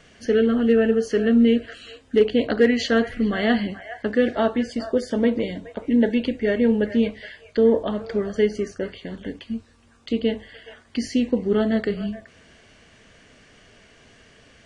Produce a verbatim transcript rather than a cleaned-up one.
सल्लल्लाहु अलैहि वसल्लम ने देखें, अगर इरशाद फरमाया है, अगर आप इस चीज को समझते हैं, अपने नबी के प्यारे उम्मती हैं, तो आप थोड़ा सा इस चीज का ख्याल रखें, ठीक है। किसी को बुरा ना कहें,